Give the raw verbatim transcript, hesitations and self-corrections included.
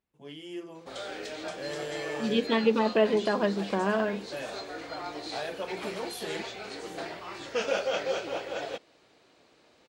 Tranquilo. É... E disse que vai apresentar o resultado. É. Aí acabou que não sei.